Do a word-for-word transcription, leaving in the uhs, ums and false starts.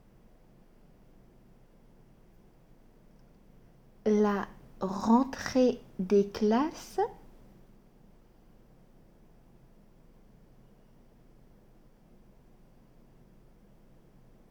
La rentrée des classes